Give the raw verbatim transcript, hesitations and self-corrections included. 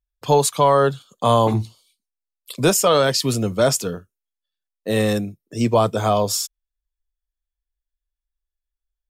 postcard. Um, this seller actually was an investor, and he bought the house